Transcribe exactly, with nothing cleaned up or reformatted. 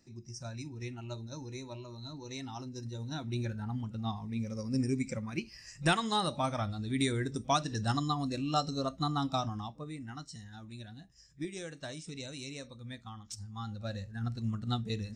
புத்திசாலி, ஒரே நல்லவங்க, ஒரே வல்லவங்க, ஒரே நாளும் தெரிஞ்சவங்க அப்படிங்கிற தனம் மட்டும்தான் அப்படிங்கிறத வந்து நிரூபிக்கிற மாதிரி தனம் தான் அதை பார்க்குறாங்க. அந்த வீடியோ எடுத்து பார்த்துட்டு தனம் தான் வந்து எல்லாத்துக்கும் ரத்னம் தான் காரணம், நான் அப்போவே நினச்சேன் அப்படிங்கிறாங்க. வீடியோ எடுத்த ஐஸ்வர்யாவை ஏரியா பக்கமே காணும். அம்மா அந்த பாரு தனத்துக்கு மட்டும்தான் பேர்,